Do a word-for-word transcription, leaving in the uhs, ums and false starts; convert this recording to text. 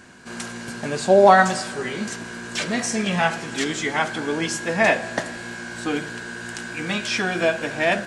And this whole arm is free. The next thing you have to do is you have to release the head. So you make sure that the head